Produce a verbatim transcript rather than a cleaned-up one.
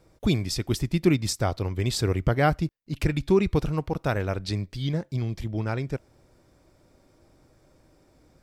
Quindi, se questi titoli di Stato non venissero ripagati, i creditori potranno portare l'Argentina in un tribunale internazionale.